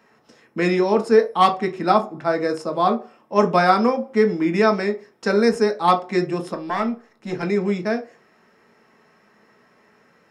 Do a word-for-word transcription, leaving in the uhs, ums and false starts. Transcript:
मेरी ओर से आपके खिलाफ उठाए गए सवाल और बयानों के मीडिया में चलने से आपके जो सम्मान की हानि हुई है